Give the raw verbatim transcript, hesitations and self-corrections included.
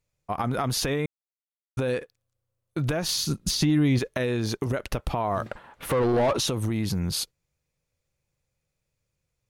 I'm I'm saying that this series is ripped apart for lots of reasons.